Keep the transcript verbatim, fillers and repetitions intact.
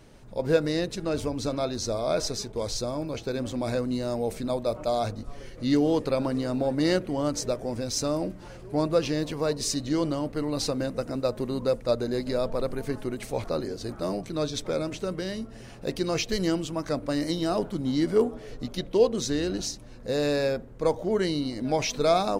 Obviamente, nós vamos analisar essa situação, nós teremos uma reunião ao final da tarde e outra amanhã, momento antes da convenção, quando a gente vai decidir ou não pelo lançamento da candidatura do deputado Eli Aguiar para a Prefeitura de Fortaleza. Então, o que nós esperamos também é que nós tenhamos uma campanha em alto nível e que todos eles é, procurem mostrar